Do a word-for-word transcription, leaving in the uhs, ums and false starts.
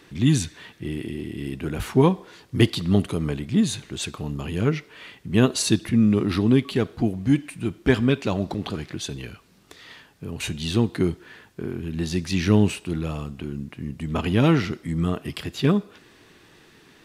l'Église et de la foi, mais qui demande quand même à l'Église le sacrement de mariage, eh bien, c'est une journée qui a pour but de permettre la rencontre avec le Seigneur, en se disant que euh, les exigences de la, de, du, du mariage humain et chrétien